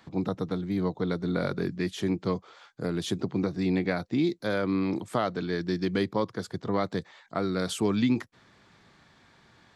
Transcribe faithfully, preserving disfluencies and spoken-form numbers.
puntata dal vivo, quella del, dei, dei cento, eh, le cento puntate di Negati, um, fa delle, dei, dei bei podcast che trovate al suo link